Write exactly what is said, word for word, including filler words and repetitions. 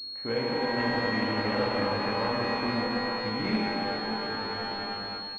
Create